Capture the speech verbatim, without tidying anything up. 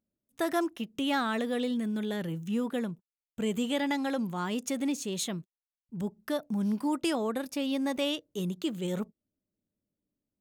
പുസ്തകം കിട്ടിയ ആളുകളിൽ നിന്നുള്ള റിവ്യൂകളും പ്രതികരണങ്ങളും വായിച്ചതിന് ശേഷം ബുക്ക് മുൻകൂട്ടി ഓർഡർ ചെയ്യുന്നതേ എനിക്ക് വെറുപ്പാ.